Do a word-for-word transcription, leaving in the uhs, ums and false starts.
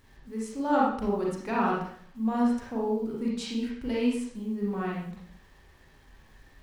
This love towards God must hold the chief place in the mind.